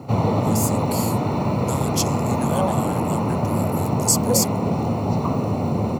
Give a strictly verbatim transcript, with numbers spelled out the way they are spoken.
I think, uh, Jay and Anna, I remember uh, this person.